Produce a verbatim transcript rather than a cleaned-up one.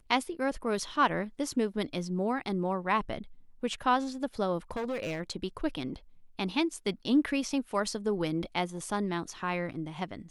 As the Earth grows hotter, this movement is more and more rapid, which causes the flow of colder air to be quickened, and hence the increasing force of the wind as the sun mounts higher in the heavens.